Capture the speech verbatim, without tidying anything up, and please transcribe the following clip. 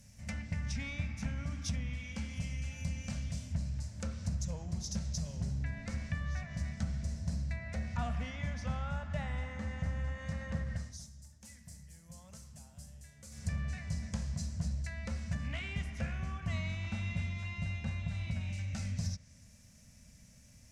cheek to cheek, toes to toes. Oh, here's a dance if you wanna dance. Knees to knees.